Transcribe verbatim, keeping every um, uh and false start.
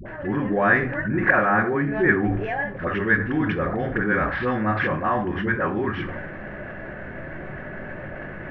Uruguai, Nicarágua e Peru. A juventude da Confederação Nacional dos Metalúrgicos